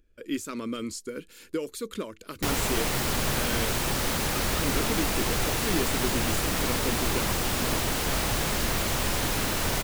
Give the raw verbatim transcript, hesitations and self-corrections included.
i samma mönster. Det är också klart att man ser eh, att andra politiker också ger sig bevis för att de tycker